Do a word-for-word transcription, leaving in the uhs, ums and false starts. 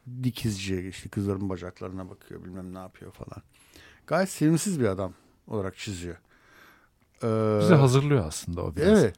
dikizci, işte kızların bacaklarına bakıyor, bilmem ne yapıyor falan. Gayet sevimsiz bir adam olarak çiziyor. Ee, Bize hazırlıyor aslında o biraz. Evet.